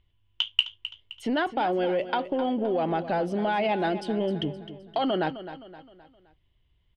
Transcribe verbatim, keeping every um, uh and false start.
Tinapa nwere akụrụngwa ụwa maka azụmahịa na ntụrụndụ. Ọ nọ na